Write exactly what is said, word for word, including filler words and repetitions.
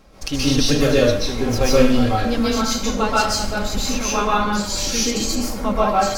Kiedyś będzie, żeby co innego. Nie możesz kupować, przyszła łamać, przyjść i spróbować.